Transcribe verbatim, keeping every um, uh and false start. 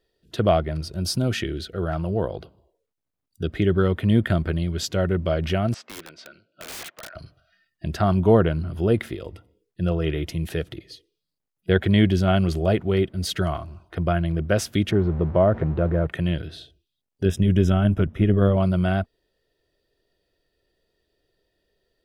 toboggans, and snowshoes around the world. The Peterborough Canoe Company was started by John Stevenson of Fishburnham and Tom Gordon of Lakefield in the late eighteen fifties. Their canoe design was lightweight and strong, combining the best features of the bark and dugout canoes. This new design put Peterborough on the map